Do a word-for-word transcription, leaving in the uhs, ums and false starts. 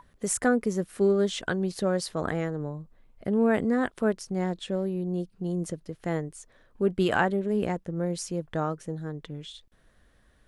The skunk is a foolish, unresourceful animal, and were it not for its natural, unique means of defense, would be utterly at the mercy of dogs and hunters.